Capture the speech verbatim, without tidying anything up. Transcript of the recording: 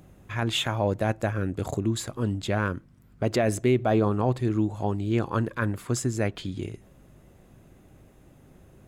حل شهادت دهند به خلوص آن جمع و جذبه بیانات روحانی آن انفس زکیه.